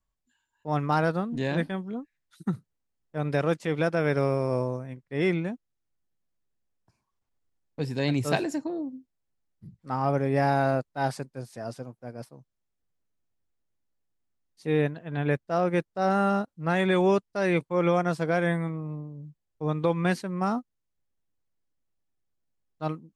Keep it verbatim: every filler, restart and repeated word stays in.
como el Marathon, por ¿Ya? ejemplo. Es un derroche de plata, pero increíble. Pues si todavía ni sale Entonces, ese juego. no, pero ya está sentenciado a ser un fracaso. Sí, en, en el estado que está, nadie le gusta y el juego lo van a sacar en como en dos meses más. No,